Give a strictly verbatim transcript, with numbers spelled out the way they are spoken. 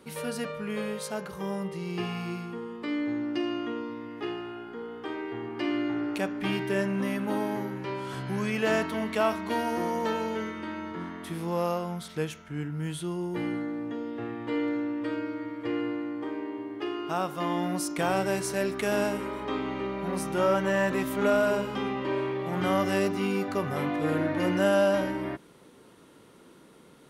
il faisait plus s'agrandir. Capitaine Nemo, où il est ton cargo? Tu vois, on se lèche plus le museau. Avant on se caressait le cœur, on se donnait des fleurs, on aurait dit comme un peu le bonheur.